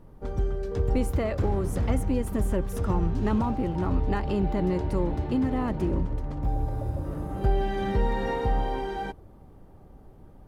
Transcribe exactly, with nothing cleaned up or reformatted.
Vi ste uz S B S na srpskom, na mobilnom, na internetu i na radiju.